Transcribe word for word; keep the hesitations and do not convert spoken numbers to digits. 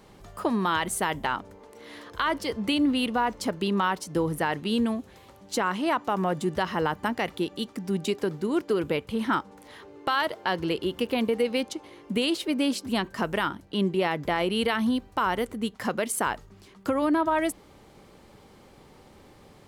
ਖੁਮਾਰ ਸਾਡਾ। ਅੱਜ ਦਿਨ ਵੀਰਵਾਰ ਛੱਬੀ ਮਾਰਚ ਦੋ ਹਜ਼ਾਰ ਵੀਹ ਨੂੰ ਚਾਹੇ ਆਪਾਂ ਮੌਜੂਦਾ ਹਾਲਾਤਾਂ ਕਰਕੇ ਇੱਕ ਦੂਜੇ ਤੋਂ ਦੂਰ ਦੂਰ ਬੈਠੇ ਹਾਂ, ਪਰ ਅਗਲੇ ਇੱਕ ਘੰਟੇ ਦੇ ਵਿੱਚ ਦੇਸ਼ ਵਿਦੇਸ਼ ਦੀਆਂ ਖਬਰਾਂ ਇੰਡੀਆ ਡਾਇਰੀ ਰਾਹੀਂ ਭਾਰਤ ਦੀ ਖਬਰਸਾਰ ਕੋਰੋਨਾ ਵਾਇਰਸ